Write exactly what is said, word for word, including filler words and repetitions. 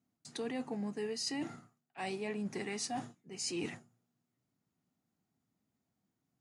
historia como debe ser, a ella le interesa decir.